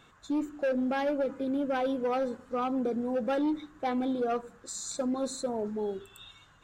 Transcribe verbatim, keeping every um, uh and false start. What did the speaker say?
Chief Kombai Vettini Wai was from the noble family of Somosomo.